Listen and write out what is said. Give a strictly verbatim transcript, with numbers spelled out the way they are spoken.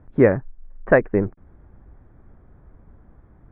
Here, take them.